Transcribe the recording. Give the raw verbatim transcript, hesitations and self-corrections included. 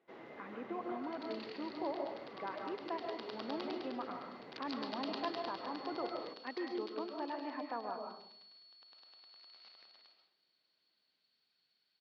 ᱟᱞᱮ ᱫᱚ ᱟᱢᱟᱜ ᱟᱹᱭᱠᱟᱹᱣ ᱠᱚ ᱜᱟᱹᱦᱤᱨ ᱥᱟᱹᱦᱤᱡ ᱜᱚᱱᱚᱝ ᱞᱮ ᱮᱢᱟᱜᱼᱟ ᱟᱨ ᱱᱚᱶᱟ ᱞᱮᱠᱟᱱ ᱥᱟᱛᱟᱢ ᱠᱚᱫᱚ ᱟᱹᱰᱤ ᱡᱚᱛᱚᱱ ᱥᱟᱞᱟᱜ ᱞᱮ ᱦᱟᱛᱟᱣᱟ ᱾